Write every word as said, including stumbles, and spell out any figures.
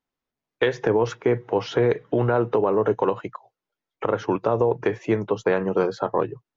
Este bosque posee un alto valor ecológico, resultado de cientos de años de desarrollo.